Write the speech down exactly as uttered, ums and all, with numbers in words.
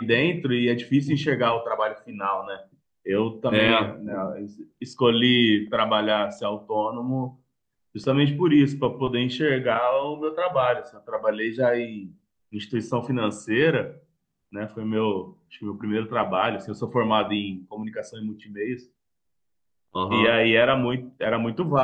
dentro e é difícil enxergar o trabalho final, né? Eu também é. né, escolhi trabalhar ser autônomo justamente por isso, para poder enxergar o meu trabalho. Assim, eu trabalhei já em instituição financeira, né? Foi meu, acho que meu primeiro trabalho. Assim, eu sou formado em comunicação e multimeios. Uhum. E aí era muito, era muito válido.